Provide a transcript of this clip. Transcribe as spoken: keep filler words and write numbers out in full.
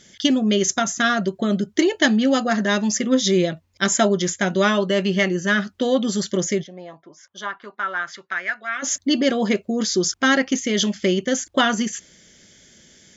que no mês passado, quando trinta mil aguardavam cirurgia. A saúde estadual deve realizar todos os procedimentos, já que o Palácio Paiaguás liberou recursos para que sejam feitas quase